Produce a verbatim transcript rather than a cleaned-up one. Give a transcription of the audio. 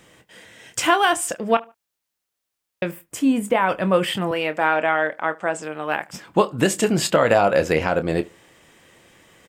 Tell us what you've teased out emotionally about our, our president-elect. Well, this didn't start out as a how to manipulate